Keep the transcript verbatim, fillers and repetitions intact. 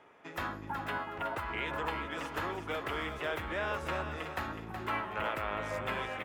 И друг без друга быть обязаны на разных